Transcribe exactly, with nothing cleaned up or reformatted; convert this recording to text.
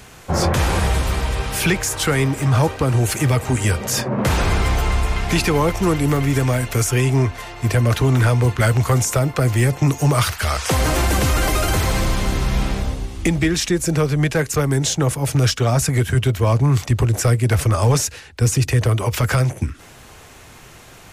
Flixtrain im Hauptbahnhof evakuiert. Dichte Wolken und immer wieder mal etwas Regen. Die Temperaturen in Hamburg bleiben konstant bei Werten um acht Grad. In Billstedt sind heute Mittag zwei Menschen auf offener Straße getötet worden. Die Polizei geht davon aus, dass sich Täter und Opfer kannten.